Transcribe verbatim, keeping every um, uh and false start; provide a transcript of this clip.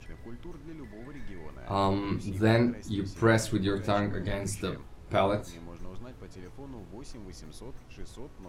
Um, then you press with your tongue against the palate.